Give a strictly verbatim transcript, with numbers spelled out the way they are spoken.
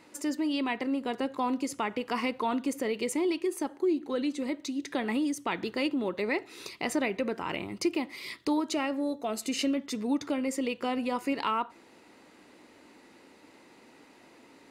में ये मैटर नहीं करता कौन किस पार्टी का है, कौन किस तरीके से है, लेकिन सबको इक्वली जो है ट्रीट करना ही इस पार्टी का एक मोटिव है, ऐसा राइटर बता रहे हैं। ठीक है, तो चाहे वो कॉन्स्टिट्यूशन में ट्रिब्यूट करने से लेकर या फिर आप